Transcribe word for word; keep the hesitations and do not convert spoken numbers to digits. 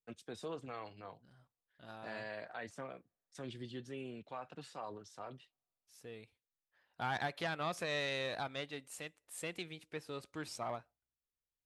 Quantas pessoas? Não, não. Não. Ah, É, aí são, são divididos em quatro salas, sabe? sei. A- Aqui a nossa é a média de cem, cento e vinte pessoas por sala.